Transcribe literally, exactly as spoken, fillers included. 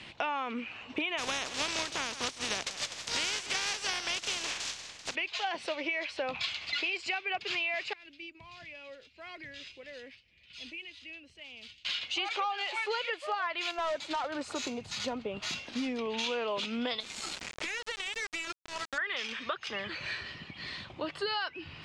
um, Peanut went one more time, so let's do that. These guys are making a big fuss over here, so he's jumping up in the air trying to be Mario or Frogger, whatever, and Peanut's doing the same. She's calling it slip and slide, even though it's not really slipping, it's jumping. You little menace. Here's an interview for Vernon Buckner. What's up?